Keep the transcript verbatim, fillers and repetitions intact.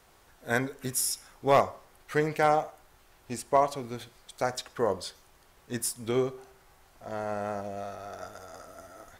And it's, well, Prinka is part of the static probes. It's the uh,